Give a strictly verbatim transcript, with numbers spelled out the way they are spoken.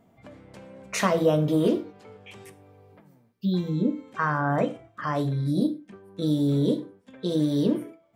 Triangle. T I I A M